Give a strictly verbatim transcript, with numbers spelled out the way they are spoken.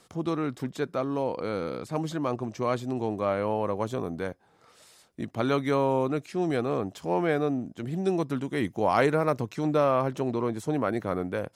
포도를 둘째 딸로 에, 사무실만큼 좋아하시는 건가요? 라고 하셨는데, 이 반려견을 키우면은 처음에는 좀 힘든 것들도 꽤 있고, 아이를 하나 더 키운다 할 정도로 이제 손이 많이 가는데,